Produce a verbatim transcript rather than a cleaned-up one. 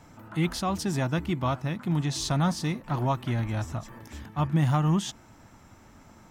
एक साल से ज़्यादा की बात है कि मुझे सना से अगवा किया गया था। अब मैं हर रोज़